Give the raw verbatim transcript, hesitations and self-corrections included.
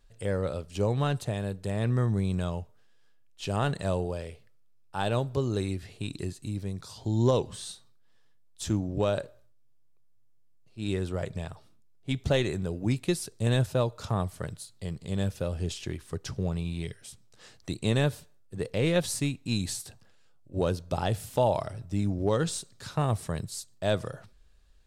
era of Joe Montana, Dan Marino, John Elway, I don't believe he is even close to what he is right now. He played in the weakest N F L conference in N F L history for twenty years. The N F, the A F C East was by far the worst conference ever.